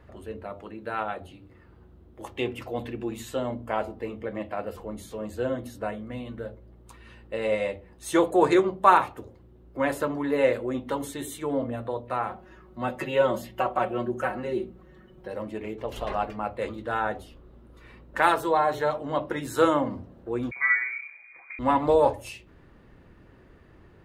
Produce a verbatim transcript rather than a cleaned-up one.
aposentar por idade, por tempo de contribuição, caso tenha implementado as condições antes da emenda. É, se ocorrer um parto com essa mulher, ou então se esse homem adotar uma criança e está pagando o carnê, terão direito ao salário maternidade. Caso haja uma prisão ou uma morte